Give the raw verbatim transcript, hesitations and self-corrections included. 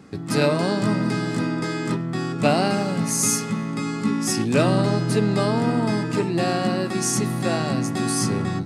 Le temps passe si lentement que la vie s'efface doucement.